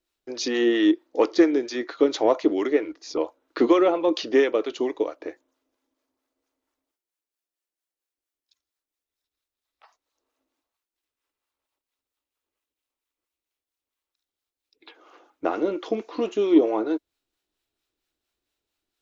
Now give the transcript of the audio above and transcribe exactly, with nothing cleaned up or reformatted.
지 어쨌는지 그건 정확히 모르겠어. 그거를 한번 기대해봐도 좋을 것 같아. 나는 톰 크루즈 영화는